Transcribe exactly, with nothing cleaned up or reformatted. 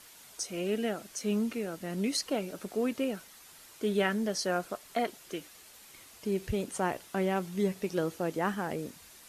Tale og tænke og være nysgerrig og få gode idéer. Det er hjernen, der sørger for alt det. Det er pænt sejt, og jeg er virkelig glad for, at jeg har en.